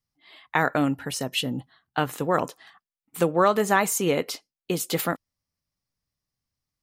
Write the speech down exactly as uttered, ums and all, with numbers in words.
our own perception of the world. The world as I see it is different.